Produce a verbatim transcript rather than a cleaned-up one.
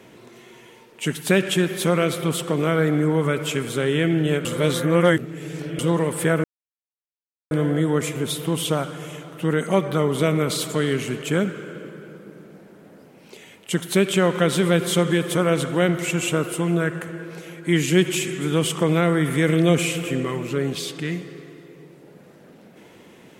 Czy chcecie coraz doskonalej miłować się wzajemnie, wznowić wzór ofiarną miłość Chrystusa, który oddał za nas swoje życie? Czy chcecie okazywać sobie coraz głębszy szacunek i żyć w doskonałej wierności małżeńskiej?